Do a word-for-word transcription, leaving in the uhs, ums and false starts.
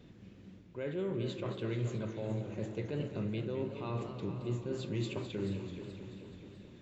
Gradual restructuring Singapore has taken a middle path to business restructuring.